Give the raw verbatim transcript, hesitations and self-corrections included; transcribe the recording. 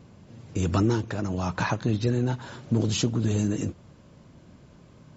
iyo bannaankana waa ka xaqiijinaynaa muqdisho gudaheedana